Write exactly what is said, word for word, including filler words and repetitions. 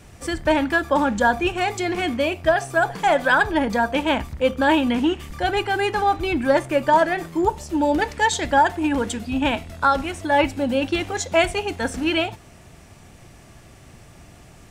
Dresses पहनकर पहुंच जाती हैं, जिन्हें देखकर सब हैरान रह जाते हैं। इतना ही नहीं, कभी कभी तो वो अपनी ड्रेस के कारण ऊप्स मोमेंट का शिकार भी हो चुकी हैं। आगे स्लाइड्स में देखिए कुछ ऐसी ही तस्वीरें।